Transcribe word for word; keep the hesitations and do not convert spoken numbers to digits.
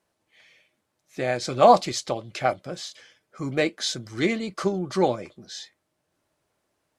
There's an artist on campus who makes some really cool drawings.